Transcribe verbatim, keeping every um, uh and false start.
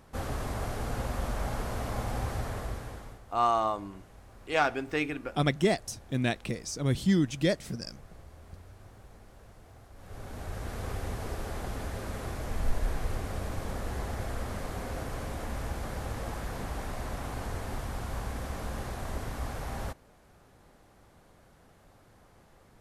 Um, yeah, I've been thinking about... I'm a get in that case. I'm a huge get for them.